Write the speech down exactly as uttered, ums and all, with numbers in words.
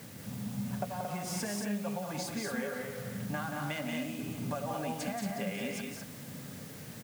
about his sending the Holy Spirit, not many, but only ten days